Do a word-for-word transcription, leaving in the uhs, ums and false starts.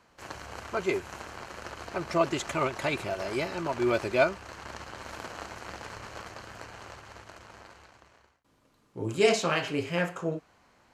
Mind you, I haven't tried this currant cake out there yet. That might be worth a go. Well, yes, I actually have caught